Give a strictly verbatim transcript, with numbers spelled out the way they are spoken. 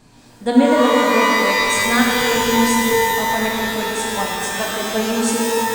The middle of the book is not the use of connecting for these points, but the by using